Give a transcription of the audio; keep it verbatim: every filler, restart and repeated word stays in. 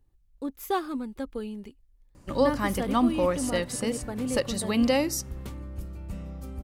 ఉత్సాహమంతా పోయింది. All kinds of non-porous surfaces, such as windows,